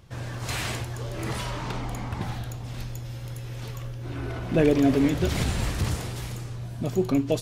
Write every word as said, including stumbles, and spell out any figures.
Dai che è arrivato mid. Ma Fuc non posso